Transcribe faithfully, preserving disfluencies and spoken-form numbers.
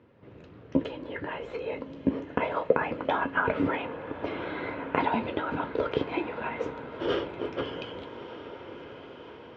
Can you guys see it? I hope I'm not out of frame. I don't even know if I'm looking at you guys.